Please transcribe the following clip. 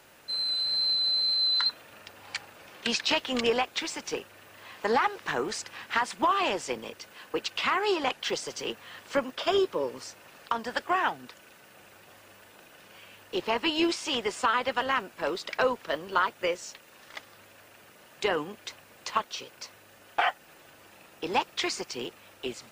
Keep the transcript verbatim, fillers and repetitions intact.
He's checking the electricity. The lamppost has wires in it which carry electricity from cables under the ground. If ever you see the side of a lamppost open like this, don't touch it. Electricity is